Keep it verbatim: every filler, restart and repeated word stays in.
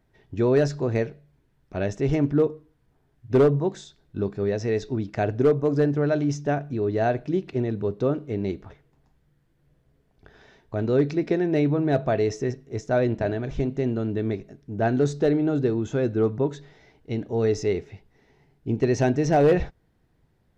Yo voy a escoger, para este ejemplo, Dropbox. Lo que voy a hacer es ubicar Dropbox dentro de la lista y voy a dar clic en el botón Enable. Cuando doy clic en Enable me aparece esta ventana emergente en donde me dan los términos de uso de Dropbox en O S F. Interesante saber